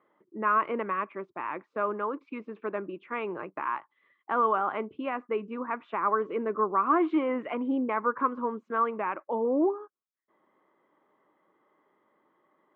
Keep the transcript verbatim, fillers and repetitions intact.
not in a mattress bag. So no excuses for them betraying like that. LOL. And P S they do have showers in the garages and he never comes home smelling bad. Oh